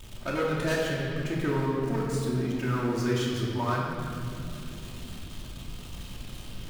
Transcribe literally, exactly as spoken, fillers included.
I don't attach any particular importance to these generalizations of mine.